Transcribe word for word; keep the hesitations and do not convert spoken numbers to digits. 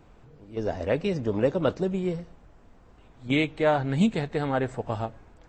ये जाहिर है कि इस जुमले का मतलब ही ये है। ये क्या नहीं कहते हमारे फुक़हा